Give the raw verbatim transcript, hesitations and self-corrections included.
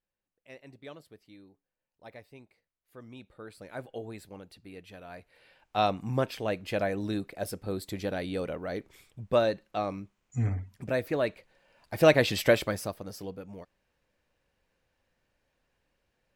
And, and to be honest with you, like I think for me personally, I've always wanted to be a Jedi, um, much like Jedi Luke as opposed to Jedi Yoda, right? But um, mm. but I feel like I feel like I should stretch myself on this a little bit more.